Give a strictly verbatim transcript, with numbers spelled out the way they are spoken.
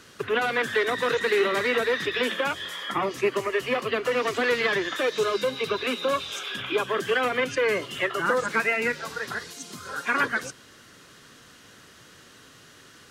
Afortunadamente no corre peligro la vida del ciclista, aunque como decía José Antonio González Linares, esto es un auténtico Cristo y afortunadamente el doctor...